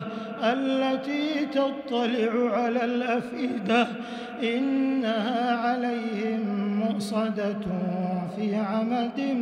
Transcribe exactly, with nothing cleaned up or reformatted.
التي تطلع على الأفئدة إنها عليهم مؤصدة في عمد